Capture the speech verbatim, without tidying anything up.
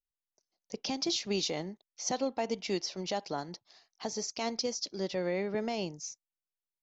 The Kentish region, settled by the Jutes from Jutland, has the scantiest literary remains.